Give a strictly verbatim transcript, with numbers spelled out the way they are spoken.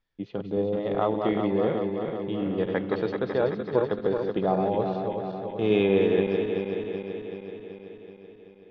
edición de audio y video y efectos especiales, porque pues digamos, eh,